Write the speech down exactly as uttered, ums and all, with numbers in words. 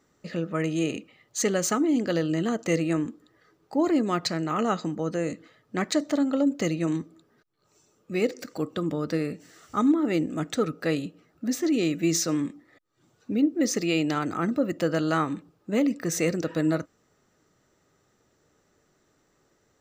இகள் வழியே சில சமயங்களில் நிலா தெரியும். கூரை மாற்ற நாளாகும்போது நட்சத்திரங்களும் தெரியும். வேர்த்து கொட்டும்போது அம்மாவின் மற்றொரு கை விசிறியை வீசும். மின் விசிறியை நான் அனுபவித்ததெல்லாம் வேலைக்கு சேர்ந்த பின்னர்.